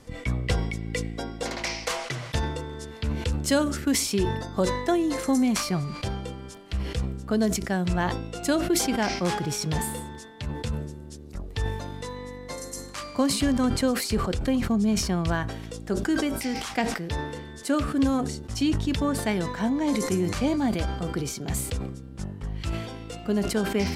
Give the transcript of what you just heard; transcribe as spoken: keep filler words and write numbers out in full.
調布市ホットインフォメーション。この時間は調布市がお送りします。今週の調布市ホットインフォメーションは特別企画、調布の地域防災を考えるというテーマでお送りします。この調布 エフ